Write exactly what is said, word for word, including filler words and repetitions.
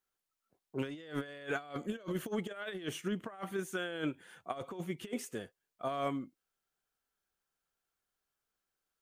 But yeah, man. Um, you know, before we get out of here, Street Profits and uh, Kofi Kingston. Um,